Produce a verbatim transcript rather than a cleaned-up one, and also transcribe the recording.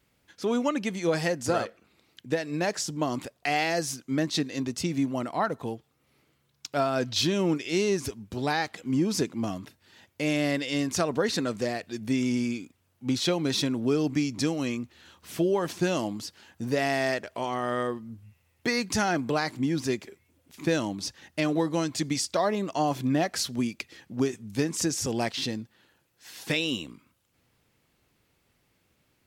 So we want to give you a heads right. up that next month, as mentioned in the T V One article, uh, June is Black Music Month. And in celebration of that, the Show Mission will be doing four films that are big time Black music films. And we're going to be starting off next week with Vince's selection, Fame.